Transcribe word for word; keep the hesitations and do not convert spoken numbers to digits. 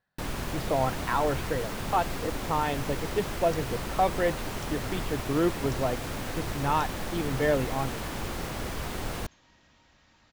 You saw an hour straight of cuts at times. Like, it just wasn't good coverage. Your feature group was, like, just not even barely on it.